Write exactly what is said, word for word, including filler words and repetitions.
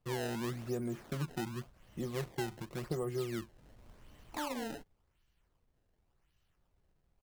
é energia meio sentido. E você, o que você gosta de ouvir? Olha,